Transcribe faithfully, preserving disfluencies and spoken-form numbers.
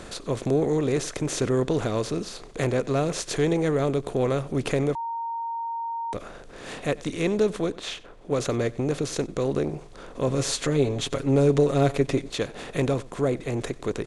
of more or less considerable houses, and at last, turning around a corner, we came upon at the end of which was a magnificent building of a strange but noble architecture and of great antiquity.